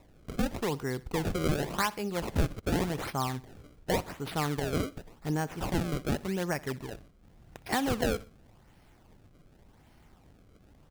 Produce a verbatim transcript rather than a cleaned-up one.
The Equal group considered a half-English remix song. That's the song they wrote, and that's the song from the record deal. And they